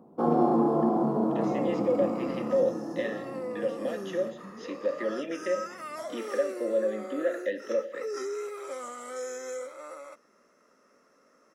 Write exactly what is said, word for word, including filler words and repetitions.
Asimismo participó en Los Machos, Situación Límite y Franco Buenaventura, El Profe.